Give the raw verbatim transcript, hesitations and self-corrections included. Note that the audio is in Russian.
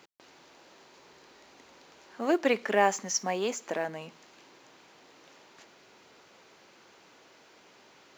Вы прекрасны с моей стороны.